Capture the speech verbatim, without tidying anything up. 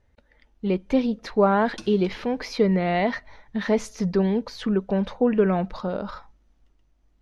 Les territoires et les fonctionnaires restent donc sous le contrôle de l'empereur.